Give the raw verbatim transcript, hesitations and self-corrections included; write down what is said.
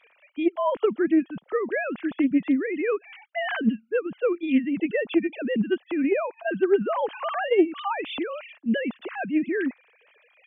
He also produces programs for C B C Radio, and it was so easy to get you to come into the studio. As a result, hi, hi, Sheila. Nice to have you here.